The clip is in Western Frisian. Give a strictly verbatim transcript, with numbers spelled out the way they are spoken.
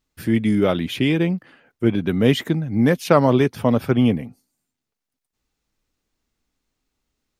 Individualisering wurde de minsken net samar lid fan 'e feriening.